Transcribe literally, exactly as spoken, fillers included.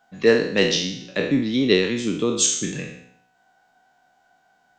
Dell Magie a publié les résultats du scrutin.